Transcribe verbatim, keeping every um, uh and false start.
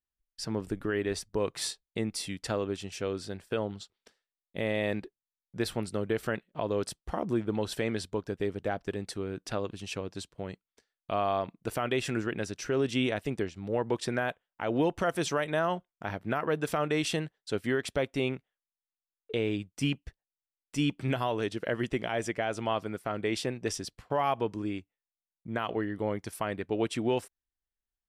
some of the greatest books into television shows and films. And this one's no different, although it's probably the most famous book that they've adapted into a television show at this point. Um, The Foundation was written as a trilogy. I think there's more books in that. I will preface right now, I have not read The Foundation. So if you're expecting a deep, deep knowledge of everything Isaac Asimov in The Foundation, this is probably not where you're going to find it. But what you will